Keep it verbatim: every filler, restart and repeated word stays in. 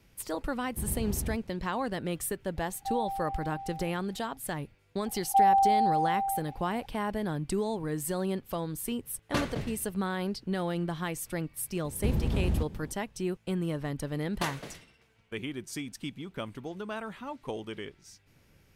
still provides the same strength and power that makes it the best tool for a productive day on the job site. Once you're strapped in, relax in a quiet cabin on dual resilient foam seats and with the peace of mind knowing the high-strength steel safety cage will protect you in the event of an impact. The heated seats keep you comfortable no matter how cold it is.